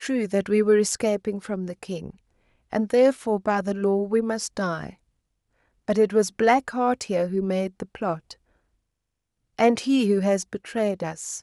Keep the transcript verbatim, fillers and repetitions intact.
true that we were escaping from the king, and therefore by the law we must die. But it was Blackheart here who made the plot, and he who has betrayed us.